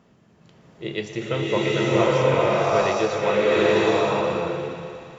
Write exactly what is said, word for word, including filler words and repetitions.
It is different from in the past, where they just want to